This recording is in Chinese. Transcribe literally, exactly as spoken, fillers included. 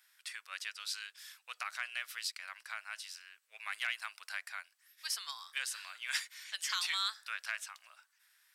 YouTube， 而且都是我打开 Netflix 给他们看，他其实我蛮讶异他们不太看。为什么？为什么？因为很长吗？对，太长了。